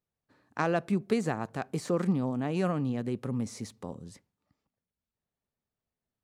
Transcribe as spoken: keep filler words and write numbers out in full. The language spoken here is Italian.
alla più pesata e sorniona ironia dei Promessi Sposi.